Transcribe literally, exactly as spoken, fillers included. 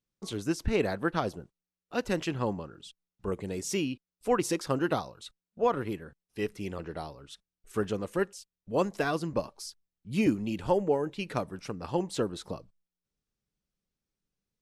sponsors this paid advertisement. Attention homeowners. Broken A C, four thousand six hundred dollars. Water heater, fifteen hundred dollars. Fridge on the fritz, one thousand bucks. You need home warranty coverage from the Home Service Club.